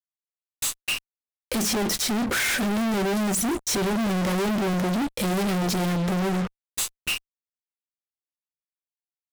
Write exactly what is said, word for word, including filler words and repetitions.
Ekintu kirikushushana enyerezi kiri omu ngaro y'engunguru ey'erangi ya bururu.